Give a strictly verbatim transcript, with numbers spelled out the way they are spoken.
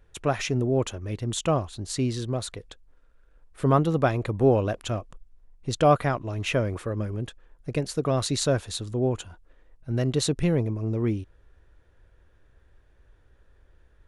splash in the water made him start and seize his musket. From under the bank a boar leapt up, his dark outline showing for a moment against the glassy surface of the water, and then disappearing among the reeds.